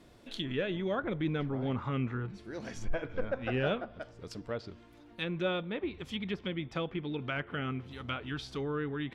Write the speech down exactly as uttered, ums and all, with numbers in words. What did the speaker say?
Thank you. Yeah, you are going to be number right. one hundred. I just realized that. Yeah. That's impressive. And uh, maybe if you could just maybe tell people a little background about your story, where you